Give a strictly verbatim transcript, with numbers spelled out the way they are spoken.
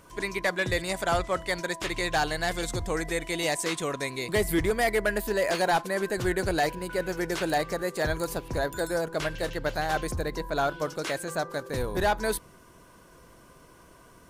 Aspirin की tablet लेनी है, फ्लावर पॉट के अंदर इस तरीके से डाल लेना है, फिर उसको थोड़ी देर के लिए ऐसे ही छोड़ देंगे। गाइस वीडियो में आगे बढ़ने से अगर आपने अभी तक वीडियो को लाइक नहीं किया तो वीडियो को लाइक कर दे, चैनल को सब्सक्राइब कर दे और कमेंट करके बताएं आप इस तरह के फ्लावर पॉट को कैसे साफ करते हो। फिर आपने उस